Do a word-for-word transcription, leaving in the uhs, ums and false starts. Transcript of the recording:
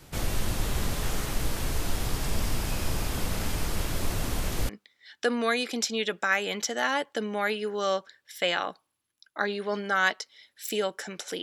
The more you continue to buy into that, the more you will fail, or you will not feel complete.